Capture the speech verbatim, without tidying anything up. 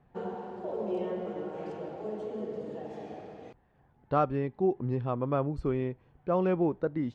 ဒါပြင်ကိုအမြင်ဟာမမှန်ဘူးဆိုရင်ပြောင်းလဲဖို့တတိ